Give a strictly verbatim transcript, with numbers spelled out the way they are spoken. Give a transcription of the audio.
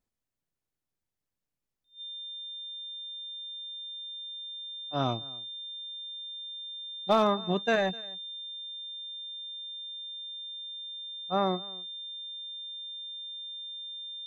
हाँ हाँ होता है। हाँ